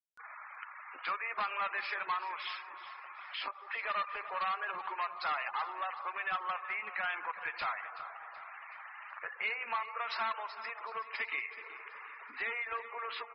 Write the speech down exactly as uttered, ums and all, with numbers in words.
যদি বাংলাদেশের মানুষ সত্যিকার অর্থে কোরআনের হুকুমত চায়, আল্লাহর জমিনে আল্লাহর দ্বীন কায়েম করতে চায়, এই মাদ্রাসা মসজিদগুলোর থেকে যেই লোকগুলো